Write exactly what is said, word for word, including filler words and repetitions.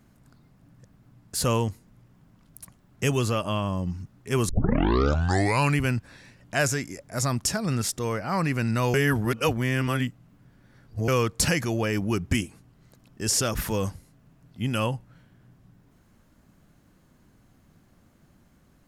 So it was a, um, it was, I don't even, as a, as I'm telling the story, I don't even know where the win money or takeaway would be, except for, you know,